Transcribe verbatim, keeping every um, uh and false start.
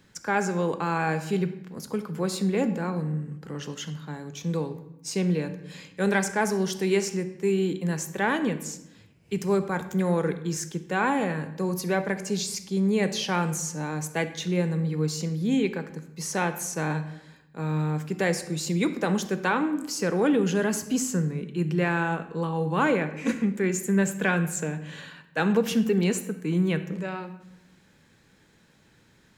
Сказывал о Филипп... Сколько? восемь лет, да, он прожил в Шанхае? Очень долго. семь лет. И он рассказывал, что если ты иностранец и твой партнер из Китая, то у тебя практически нет шанса стать членом его семьи и как-то вписаться э, в китайскую семью, потому что там все роли уже расписаны. И для лаовая, то есть иностранца, там, в общем-то, места-то и нету. Да.